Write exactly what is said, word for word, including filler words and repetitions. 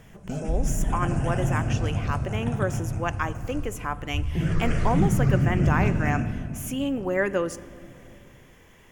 pulse on what is actually happening versus what I think is happening, and almost like a Venn diagram, seeing where those